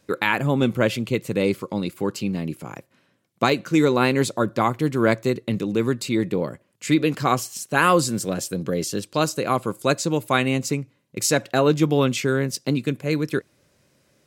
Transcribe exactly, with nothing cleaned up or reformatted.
your at-home impression kit today for only fourteen ninety-five. Byte Clear aligners are doctor-directed and delivered to your door. Treatment costs thousands less than braces, plus they offer flexible financing, accept eligible insurance, and you can pay with your